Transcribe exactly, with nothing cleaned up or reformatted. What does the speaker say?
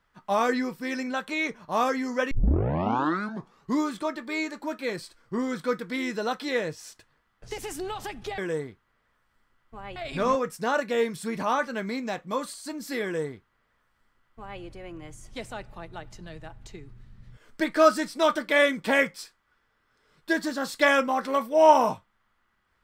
Are you feeling lucky? Are you ready? Who's going to be the quickest? Who's going to be the luckiest? This is not a game. Why? No, it's not a game, sweetheart, and I mean that most sincerely. Why are you doing this? Yes, I'd quite like to know that too. Because it's not a game, Kate! This is a scale model of war!